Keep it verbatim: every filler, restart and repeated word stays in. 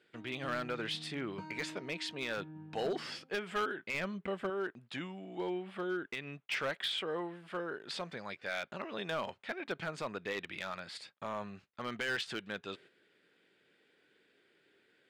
from being around others too. I guess that makes me a both-avert, ambivert, do-overt, intrextrovert, something like that. I don't really know. Kind of depends on the day, to be honest. Um, I'm embarrassed to admit this.